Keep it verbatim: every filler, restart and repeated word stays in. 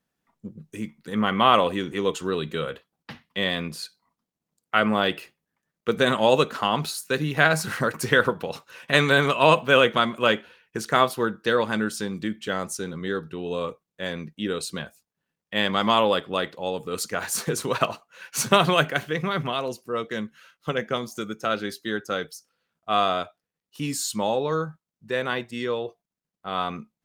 he in my model, he, he looks really good. And I'm like, but then all the comps that he has are terrible. And then all they like my like his comps were Darrell Henderson, Duke Johnson, Amir Abdullah, and Ito Smith. And my model like liked all of those guys as well. So I'm like, I think my model's broken when it comes to the Tyjae Spear types. Uh, he's smaller than ideal. Um,